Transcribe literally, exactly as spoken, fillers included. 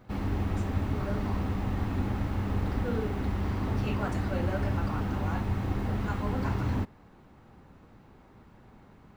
คือโอเคกว่าจะเคยเลิกกันมาก่อนแต่ว่าเขาก็กลับมา